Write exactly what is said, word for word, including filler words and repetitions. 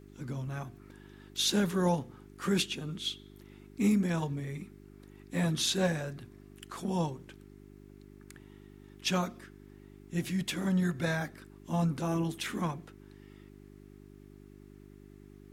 ago now, several Christians emailed me and said, quote, Chuck, if you turn your back on Donald Trump,